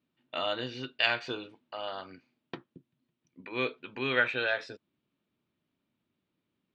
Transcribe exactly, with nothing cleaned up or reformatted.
Uh, this acts as um, blue, the blue Russia acts as